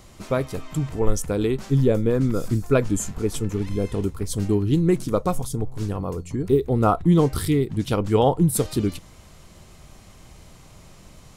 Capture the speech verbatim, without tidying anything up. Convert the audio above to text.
pack, il y a tout pour l'installer. Il y a même une plaque de suppression du régulateur de pression d'origine, mais qui va pas forcément convenir à ma voiture. Et on a une entrée de carburant, une sortie de carburant.